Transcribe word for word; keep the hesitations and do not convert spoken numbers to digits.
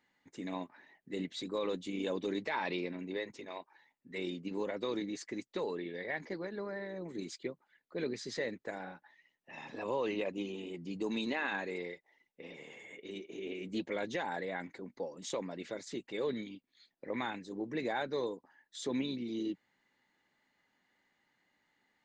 diventino degli psicologi autoritari, che non diventino dei divoratori di scrittori, perché anche quello è un rischio, quello che si senta eh, la voglia di, di dominare eh, e, e di plagiare anche un po', insomma di far sì che ogni romanzo pubblicato somigli